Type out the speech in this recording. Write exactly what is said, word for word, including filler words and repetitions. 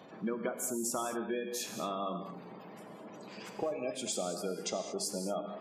no guts inside of it. Um, quite an exercise there to chop this thing up.